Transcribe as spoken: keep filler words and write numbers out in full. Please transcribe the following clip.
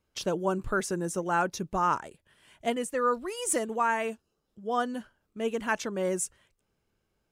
that one person is allowed to buy? And is there a reason why one Megan Hatcher Mays